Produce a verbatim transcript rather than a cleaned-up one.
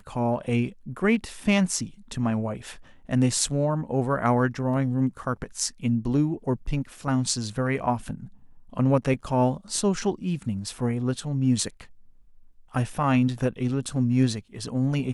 call a great fancy to my wife, and they swarm over our drawing-room carpets in blue or pink flounces very often, on what they call social evenings for a little music. I find that a little music is only a